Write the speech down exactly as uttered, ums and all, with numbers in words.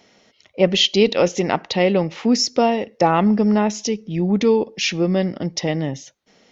Er besteht aus den Abteilungen Fußball, Damengymnastik, Judo, Schwimmen und Tennis.